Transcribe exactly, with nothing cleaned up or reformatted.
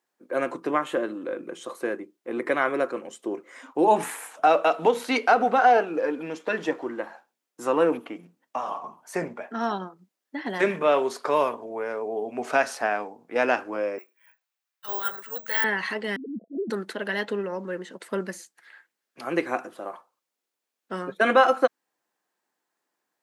انا كنت بعشق ال- ال- الشخصيه دي، اللي كان عاملها كان اسطوري. اوف، أ- أ- بصي ابو بقى ال- النوستالجيا كلها، ذا لايون كينج. اه سيمبا، اه لا لا لا سيمبا وسكار و- ومفاسا و... يا لهوي. هو المفروض ده حاجة نفضل نتفرج عليها طول العمر، مش أطفال بس. عندك حق بصراحه، اه بس انا بقى اكتر